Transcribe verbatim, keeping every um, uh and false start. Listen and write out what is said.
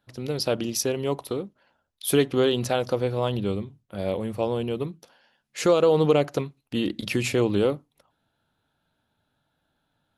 Baktığımda mesela bilgisayarım yoktu. Sürekli böyle internet kafe falan gidiyordum. Ee, oyun falan oynuyordum. Şu ara onu bıraktım. Bir iki üç şey oluyor.